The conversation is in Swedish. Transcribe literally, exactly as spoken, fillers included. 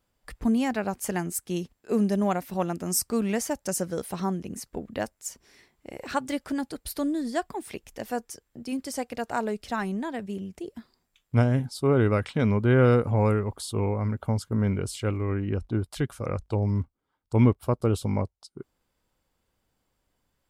Ponerar att Zelensky under några förhållanden skulle sätta sig vid förhandlingsbordet. Hade det kunnat uppstå nya konflikter? För att det är ju inte säkert att alla ukrainare vill det. Nej, så är det ju verkligen. Och det har också amerikanska myndighetskällor gett uttryck för. Att de, de uppfattar det som att